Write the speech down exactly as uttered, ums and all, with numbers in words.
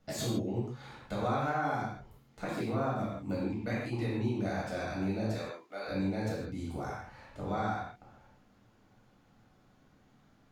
สูงแต่ว่าถ้าถ้าคิดว่าแบบเหมือน back in training นะอาจจะอันนี้น่าจะอันนี้น่าจะดีกว่าแต่ว่า